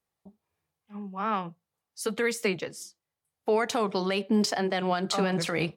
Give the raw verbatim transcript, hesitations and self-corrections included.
Oh, wow. So three stages. Four total, latent, and then one, two, oh, and three.